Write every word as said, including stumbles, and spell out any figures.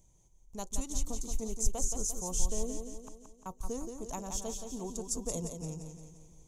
Natürlich konnte ich mir nichts Besseres vorstellen, April mit einer schlechten Note zu beenden.